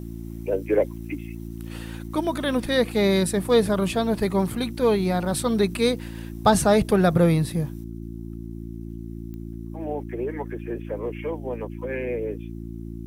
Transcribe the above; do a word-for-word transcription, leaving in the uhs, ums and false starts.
ante la justicia. ¿Cómo creen ustedes que se fue desarrollando este conflicto y a razón de qué pasa esto en la provincia? ¿Cómo creemos que se desarrolló? Bueno, fue